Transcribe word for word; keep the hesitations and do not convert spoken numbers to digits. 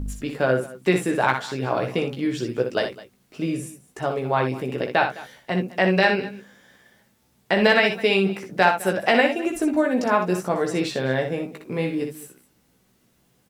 because this is actually how I think usually, but like, please tell me why you think it like that. And and then and then I think that's a, and I think it's important to have this conversation, and I think maybe it's